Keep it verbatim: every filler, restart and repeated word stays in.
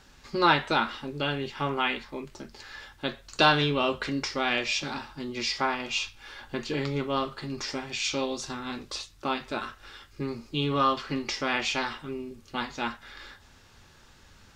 Like that, and then you can like something. A Danny Woken treasure, and your trash. A Danny Woken treasures, and like that. You Woken treasure, and like that.